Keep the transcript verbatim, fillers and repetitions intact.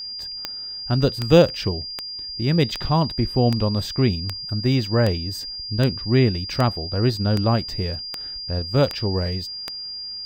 and that's virtual. The image can't be formed on a screen, and these rays don't really travel. There is no light here. They're virtual rays.